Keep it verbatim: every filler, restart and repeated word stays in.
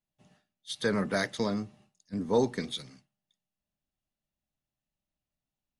Stenodactylin and Volkenson.